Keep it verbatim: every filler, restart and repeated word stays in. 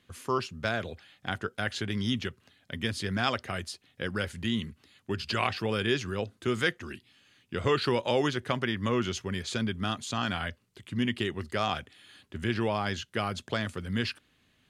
their first battle after exiting Egypt against the Amalekites at Rephidim, which Joshua led Israel to a victory. Yehoshua always accompanied Moses when he ascended Mount Sinai to communicate with God, to visualize God's plan for the Mishkan.